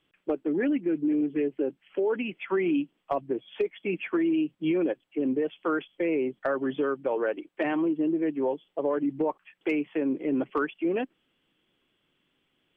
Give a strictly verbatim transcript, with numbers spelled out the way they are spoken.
But the really good news is that forty-three of the sixty-three units in this first phase are reserved already. Families, individuals have already booked space in, in the first unit.